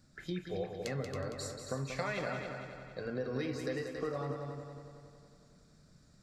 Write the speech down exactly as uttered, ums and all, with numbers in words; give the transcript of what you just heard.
people, immigrants from China and the Middle East that it put on